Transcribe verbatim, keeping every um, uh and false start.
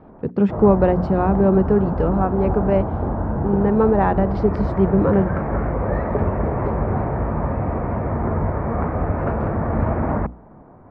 trošku obrečela, bylo mi to líto, hlavně jakoby nemám ráda, když něco slíbím a ne...